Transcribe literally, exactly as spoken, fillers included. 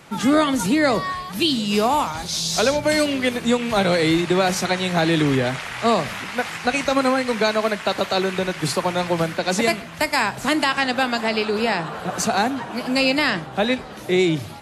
Drums Hero, Viyosh. Alam mo ba yung, yung ano eh, di ba, sa kanyang Hallelujah? Oh. Na nakita mo naman kung gaano ko nagtatatalon doon at gusto ko nang kumanta. Kasi Te yung... Teka, handa ka na ba mag-Hallelujah? Saan? Ng ngayon na. Halil... Eh.